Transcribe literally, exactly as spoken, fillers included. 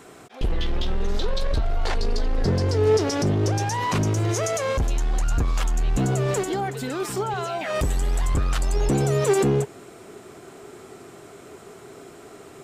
You're too slow.